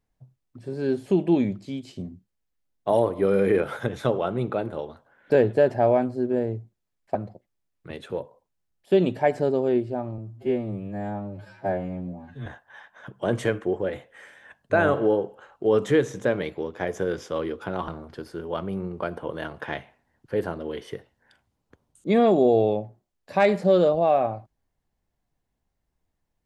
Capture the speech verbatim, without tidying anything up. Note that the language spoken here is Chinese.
就是《速度与激情》。哦，有有有，你说玩命关头嘛？对，在台湾是被翻头，没错，所以你开车都会像电影那样开吗？完全不会。但哦，我我确实在美国开车的时候有看到，好像就是玩命关头那样开，非常的危险。因为我开车的话，